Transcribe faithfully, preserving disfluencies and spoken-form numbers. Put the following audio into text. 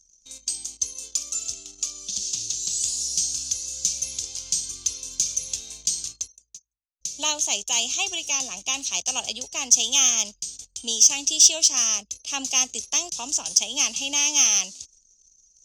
เราใส่ใจให้บริการหลังการขายตลอดอายุการใช้งานมีช่างที่เชี่ยวชาญทำการติดตั้งพร้อมสอนใช้งานให้หน้างาน